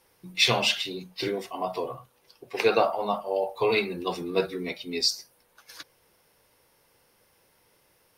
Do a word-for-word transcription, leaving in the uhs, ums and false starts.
książki Triumf Amatora. Opowiada ona o kolejnym nowym medium, jakim jest